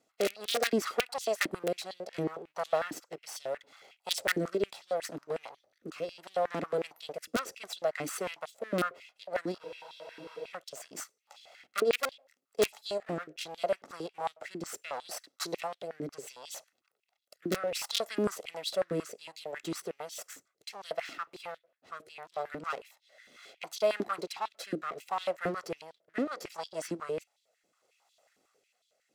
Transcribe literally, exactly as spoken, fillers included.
The, you know, these heart disease that we mentioned in the last episode is one of the leading killers of women. Okay, even though a lot of women think it's breast cancer, like I said before, it really is heart disease. And even if you are genetically more predisposed to developing the disease, there are still things and there are still ways that you can reduce the risks to live a happier, healthier, longer life. And today I'm going to talk to you about five relatively, relatively easy ways